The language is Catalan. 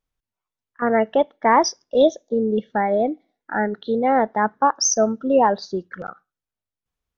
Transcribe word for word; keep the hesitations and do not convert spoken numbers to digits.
En aquest cas és indiferent en quina etapa s'ompli el cicle.